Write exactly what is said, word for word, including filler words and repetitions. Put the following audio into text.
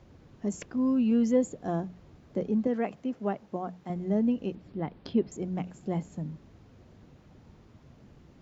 Her school uses a, the interactive whiteboard and learning aids like cubes in Max lesson.